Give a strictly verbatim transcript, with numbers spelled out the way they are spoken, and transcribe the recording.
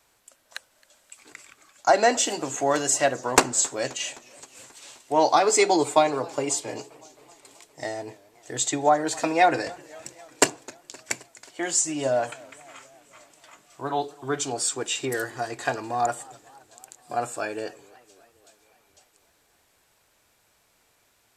I mentioned before this had a broken switch. Well, I was able to find a replacement, and there's two wires coming out of it. Here's the uh, original switch here. I kind of modif modified it.